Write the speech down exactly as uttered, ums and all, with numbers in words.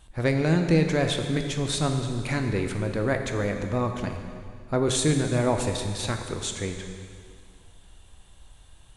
Having learned the address of Mitchell, Sons and Candy from a directory at the Barclay, I was soon at their office in Sackville Street.